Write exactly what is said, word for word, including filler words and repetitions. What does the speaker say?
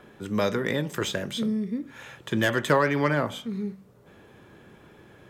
his mother and for Samson, mm-hmm. to never tell anyone else. Mm-hmm.